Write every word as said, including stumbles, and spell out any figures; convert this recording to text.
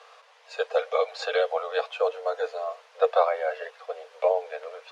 Cet album célèbre l'ouverture du magasin d'appareillage électronique Bang and Olufsen.